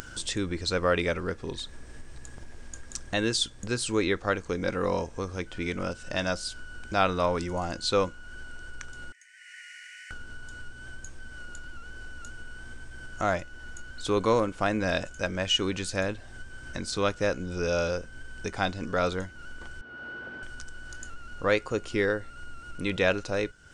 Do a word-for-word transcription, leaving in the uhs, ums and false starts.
two because I've already got a ripples. And this this is what your particle emitter will look like to begin with, and that's not at all what you want. So alright, so we'll go and find that, that mesh that we just had and select that in the, the content browser. Right click here, new data type,